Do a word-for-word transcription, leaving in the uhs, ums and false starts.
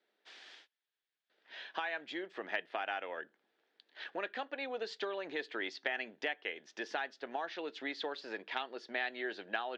Hi, I'm Jude from head fi dot org. When a company with a sterling history spanning decades decides to marshal its resources and countless man-years of knowledge